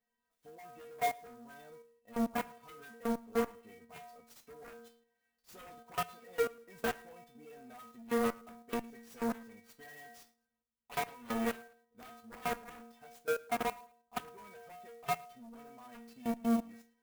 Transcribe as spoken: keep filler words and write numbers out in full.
four gigabytes of RAM, and five hundred forty gigabytes of storage. So the question is, is that going to be enough to give us a basic Samsung experience? I don't know yet. That's why I'm going to test it out. I'm going to hook it up to one of my T Vs.